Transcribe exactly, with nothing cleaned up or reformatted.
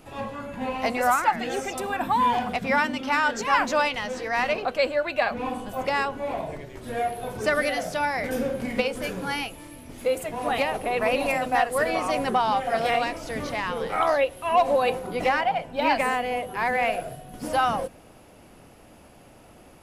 And your arms. Stuff that you can do at home. If you're on the couch, yeah. come join us. You ready? Okay, here we go. Let's go. So we're going to start basic plank. Basic plank. Yep, okay, right here, but we're ball. using the ball for a little okay. extra challenge. All right. Oh, boy. You got it? Yes. You got it. All right. So